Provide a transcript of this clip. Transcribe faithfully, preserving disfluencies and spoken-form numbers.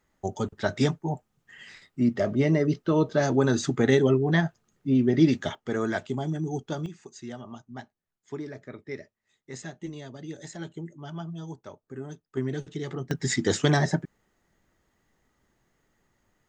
o contratiempos. Y también he visto otras, bueno, de superhéroes algunas y verídicas, pero la que más me gustó a mí fue, se llama Mad Max, Furia en la carretera. Esa tenía varios, esa es la que más, más me ha gustado. Pero primero quería preguntarte si te suena esa.